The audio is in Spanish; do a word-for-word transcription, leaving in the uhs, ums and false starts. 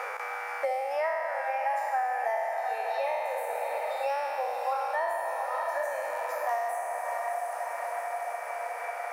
Tenía negra falda y heridas que se protegían con cortas otras circunstancias.